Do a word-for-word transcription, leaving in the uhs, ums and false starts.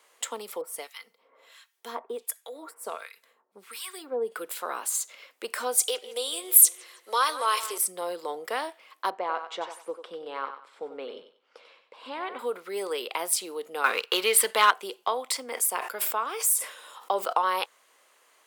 twenty-four seven. But it's also really, really good for us because it means my life is no longer about just looking out for me. Parenthood really, as you would know, it is about the ultimate sacrifice of I